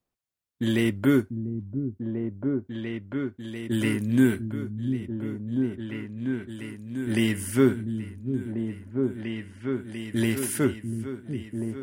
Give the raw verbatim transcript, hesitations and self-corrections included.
Les bœufs, les bœufs, les bœufs, les bœufs, les les nœuds, les nœuds, les nœuds, les nœuds, les vœux, les vœux, les vœux, les vœux, les feux, les